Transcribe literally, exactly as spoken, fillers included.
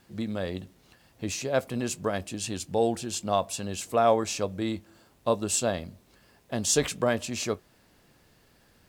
be made. His shaft and his branches, his bolts, his knops, and his flowers shall be of the same. And six branches shall